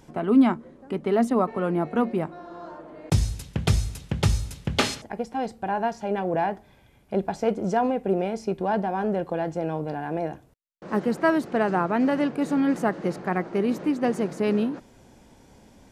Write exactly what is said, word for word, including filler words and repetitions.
Catalunya, que té la seva colònia pròpia. Aquesta vesprada s'ha inaugurat el passeig Jaume primer situat davant del Col·legi Nou de l'Alameda. Aquesta vesprada, a banda del que són els actes característics del sexenni,